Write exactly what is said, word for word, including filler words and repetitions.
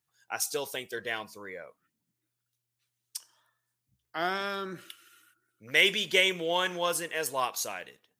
I still think they're down three oh. Um, Maybe game one wasn't as lopsided.